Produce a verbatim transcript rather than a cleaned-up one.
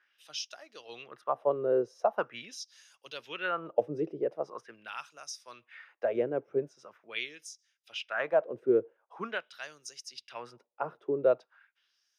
Versteigerung, und zwar von äh, Sotheby's. Und da wurde dann offensichtlich etwas aus dem Nachlass von Diana, Princess of Wales, versteigert und für hundertdreiundsechzigtausendachthundert